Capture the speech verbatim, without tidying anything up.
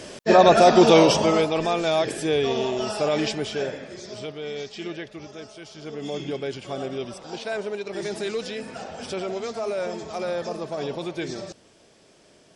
W ataku to już były normalne akcje i staraliśmy się, żeby ci ludzie, którzy tutaj przyszli, żeby mogli obejrzeć fajne widowisko. Myślałem, że będzie trochę więcej ludzi, szczerze mówiąc, ale, ale bardzo fajnie, pozytywnie.